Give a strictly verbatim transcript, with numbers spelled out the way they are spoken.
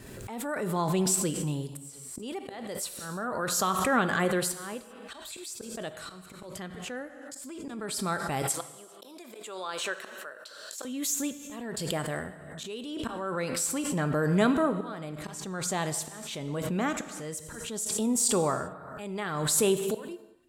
Ever-evolving sleep needs. Need a bed that's firmer or softer on either side? Helps you sleep at a comfortable temperature? Sleep Number smart beds let you individualize your comfort, so you sleep better together. J D Power ranks Sleep Number number one in customer satisfaction with mattresses purchased in-store. And now, save forty